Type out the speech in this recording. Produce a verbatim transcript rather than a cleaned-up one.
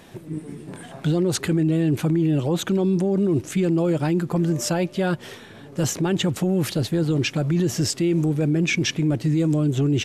besonders kriminellen Familien rausgenommen wurden und vier neue reingekommen sind, zeigt ja, dass mancher Vorwurf, das wäre so ein stabiles System, wo wir Menschen stigmatisieren wollen, so nicht